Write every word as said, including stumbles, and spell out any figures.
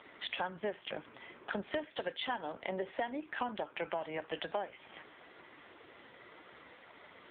transistor, consists of a channel in the semiconductor body of the device.